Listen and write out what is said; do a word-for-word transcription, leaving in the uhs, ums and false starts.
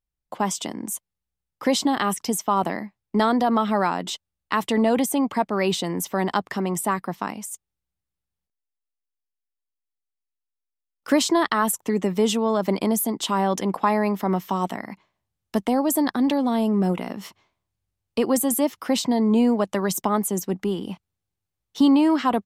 Questions. Krishna asked his father, Nanda Maharaj, after noticing preparations for an upcoming sacrifice. Krishna asked through the visual of an innocent child inquiring from a father, but there was an underlying motive. It was as if Krishna knew what the responses would be. He knew how to